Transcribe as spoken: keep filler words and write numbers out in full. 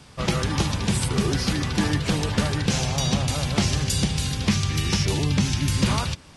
そして